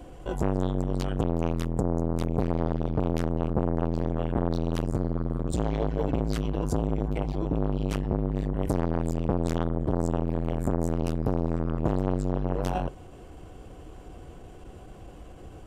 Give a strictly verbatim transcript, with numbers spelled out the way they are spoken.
That's